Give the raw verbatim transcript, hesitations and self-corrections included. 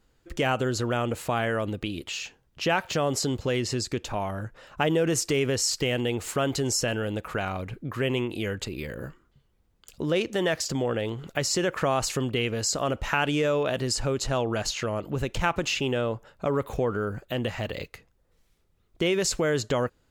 gathers around a fire on the beach. Jack Johnson plays his guitar. I notice Davis standing front and center in the crowd, grinning ear to ear. Late the next morning, I sit across from Davis on a patio at his hotel restaurant with a cappuccino, a recorder, and a headache. Davis wears dark